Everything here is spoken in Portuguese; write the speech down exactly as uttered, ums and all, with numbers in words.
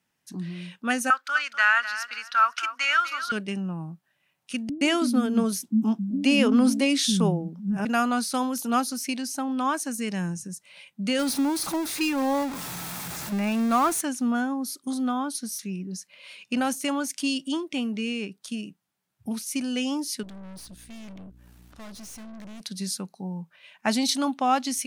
Uhum. Mas a autoridade espiritual que Deus nos ordenou, que Deus nos, deu, nos deixou. Afinal, nós somos, nossos filhos são nossas heranças. Deus nos confiou, né, em nossas mãos os nossos filhos. E nós temos que entender que o silêncio do nosso filho pode ser um grito de socorro. A gente não pode se